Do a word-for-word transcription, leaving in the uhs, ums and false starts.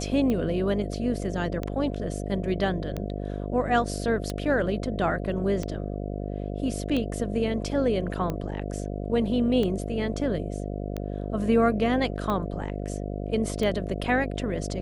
continually when its use is either pointless and redundant, or else serves purely to darken wisdom. He speaks of the Antillean complex when he means the Antilles, of the organic complex instead of the characteristic